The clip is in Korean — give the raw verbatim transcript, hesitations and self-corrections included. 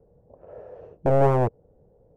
인명